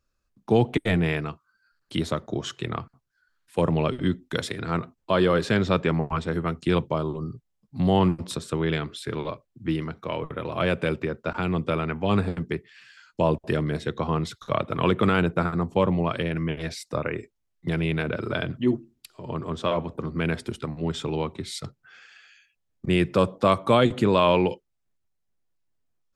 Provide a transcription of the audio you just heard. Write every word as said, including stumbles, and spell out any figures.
kokeneena kisakuskina Formula ykkösiin. Hän ajoi sensaatiomaisen hyvän kilpailun Monzassa Williamsilla viime kaudella. Ajateltiin, että hän on tällainen vanhempi valtiomies, joka hanskaa tämän. Oliko näin, että hän on Formula E:n mestari ja niin edelleen? On, on saavuttanut menestystä muissa luokissa. Niin tota, kaikilla on ollut